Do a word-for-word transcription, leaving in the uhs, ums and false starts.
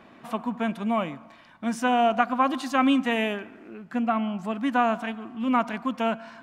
făcut pentru noi. Însă, dacă vă aduceți aminte, când am vorbit luna trecută